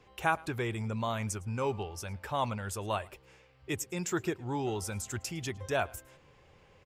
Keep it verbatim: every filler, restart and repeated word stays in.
captivating the minds of nobles and commoners alike. Its intricate rules and strategic depth